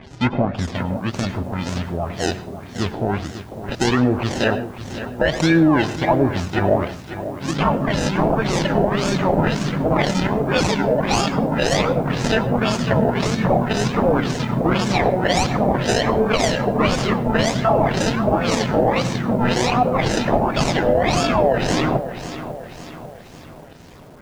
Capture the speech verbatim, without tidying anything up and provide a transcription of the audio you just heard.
You can't contain it, you can't compete in the black hole. You're crazy. Getting it yourself. Fuck you, television, you're it.